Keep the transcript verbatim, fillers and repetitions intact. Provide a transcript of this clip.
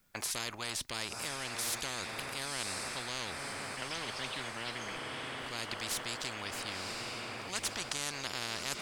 And Sideways by Aaron Stark. Aaron, hello. Hello, thank you for having me. Glad to be speaking with you. Let's begin uh, at